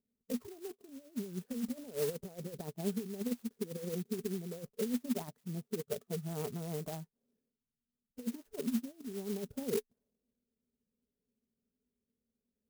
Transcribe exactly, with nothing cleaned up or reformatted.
The Cleveland Canadians from Tennessee replied Rebecca, who never succeeded in keeping the most innocent action a secret from her Aunt Miranda. "So that's what you gave me on my plate."